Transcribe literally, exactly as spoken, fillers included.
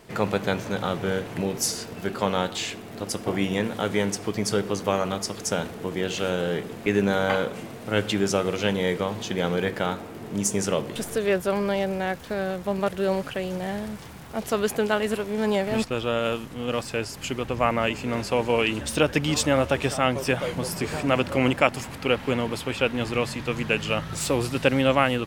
kompetentny, aby móc wykonać to, co powinien, a więc Putin sobie pozwala na co chce, bo wie, że jedyne prawdziwe zagrożenie jego, czyli Ameryka, nic nie zrobi. Wszyscy wiedzą, no jednak bombardują Ukrainę. A co by z tym dalej zrobimy, nie wiem. Myślę, że Rosja jest przygotowana i finansowo, i strategicznie na takie sankcje. Z tych nawet komunikatów, które płyną bezpośrednio z Rosji, to widać, że są zdeterminowani do